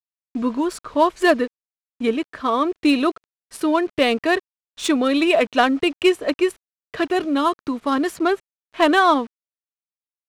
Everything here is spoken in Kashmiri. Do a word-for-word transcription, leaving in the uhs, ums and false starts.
بہٕ گوس خوفزدہ ییٚلہ خام تیلُک سون ٹینکر شمٲلی اٹلانٹک کس أکس خطرناک طوفانس منٛز ہٮ۪نہٕ آو۔